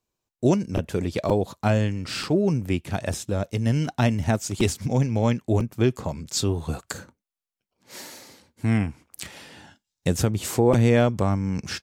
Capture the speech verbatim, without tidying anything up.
Und natürlich auch allen Schon-WKSlerInnen ein herzliches Moin Moin und willkommen zurück. Hm. Jetzt habe ich vorher beim